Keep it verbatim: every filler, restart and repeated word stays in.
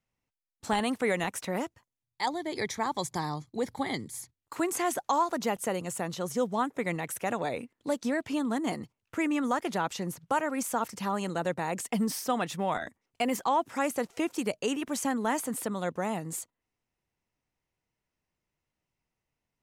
Planning for your next trip? Elevate your travel style with Quince. Quince has all the jet-setting essentials you'll want for your next getaway, like European linen, premium luggage options, buttery soft Italian leather bags, and so much more. And is all priced at fifty to eighty percent less than similar brands.